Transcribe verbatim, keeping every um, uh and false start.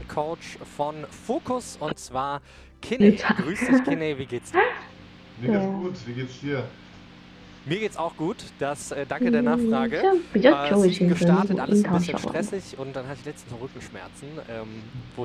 Coach von Focus und zwar Kinney. Grüß dich, Kinney, wie geht's dir? Mir geht's gut, wie geht's dir? Mir geht's auch gut, das äh, danke der Nachfrage. Äh, Sie gestartet, alles ein bisschen stressig und dann hatte ich letztens noch Rückenschmerzen, ähm, wo